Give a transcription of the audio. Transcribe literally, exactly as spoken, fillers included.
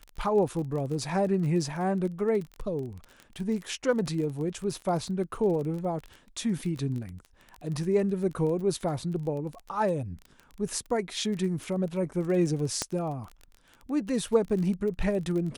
powerful brothers had in his hand a great pole, to the extremity of which was fastened a cord of about two feet in length, and to the end of the cord was fastened a ball of iron, with spikes shooting from it like the rays of a star. With this weapon he prepared to